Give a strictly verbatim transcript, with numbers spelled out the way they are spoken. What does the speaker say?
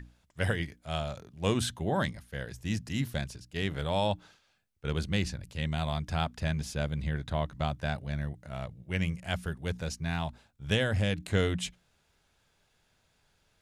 very uh, low-scoring affairs. These defenses gave it all, but it was Mason that came out on top ten to seven. Here to talk about that winner, uh, winning effort with us now, their head coach,